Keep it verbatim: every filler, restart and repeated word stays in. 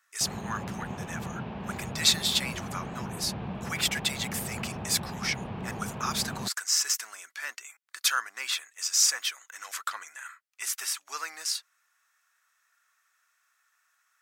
is more important than ever. When conditions change without notice, quick strategic thinking is crucial. And with obstacles consistently impending, determination is essential in overcoming them. It's this willingness